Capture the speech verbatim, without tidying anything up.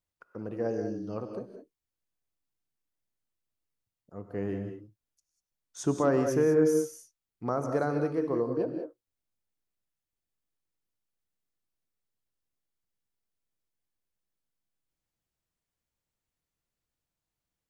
América del Norte. Ok. ¿Su país es más grande que Colombia?